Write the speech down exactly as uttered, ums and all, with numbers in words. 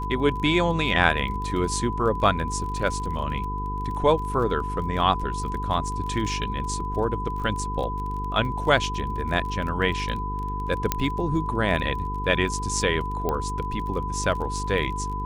It would be only adding to a superabundance of testimony to quote further from the authors of the Constitution in support of the principle, unquestioned in that generation, that the people who granted, that is to say, of course, the people of the several states,